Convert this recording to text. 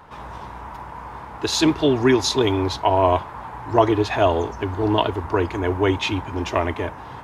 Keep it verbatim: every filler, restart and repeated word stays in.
The simple reel slings are rugged as hell. They will not ever break, and they're way cheaper than trying to get